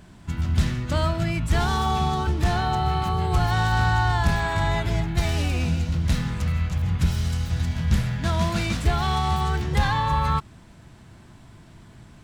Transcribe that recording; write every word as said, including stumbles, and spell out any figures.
but we don't know what it means. No, we don't know.